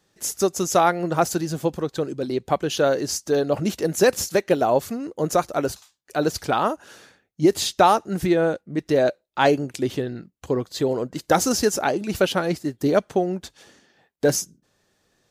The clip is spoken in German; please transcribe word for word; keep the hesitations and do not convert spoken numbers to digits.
Jetzt sozusagen hast du diese Vorproduktion überlebt. Publisher ist äh, noch nicht entsetzt weggelaufen und sagt, alles, alles klar. Jetzt starten wir mit der eigentlichen Produktion. Und ich, das ist jetzt eigentlich wahrscheinlich der Punkt, dass